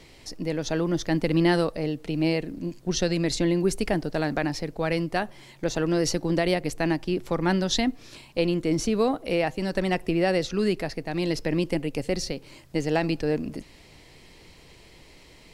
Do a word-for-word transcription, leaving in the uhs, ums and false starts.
De los alumnos que han terminado el primer curso de inmersión lingüística, en total van a ser cuarenta, los alumnos de secundaria que están aquí formándose en intensivo, eh, haciendo también actividades lúdicas que también les permiten enriquecerse desde el ámbito de... de